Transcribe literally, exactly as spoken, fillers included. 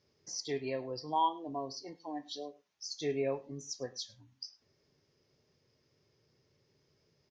This studio was long the most influential studio in Switzerland.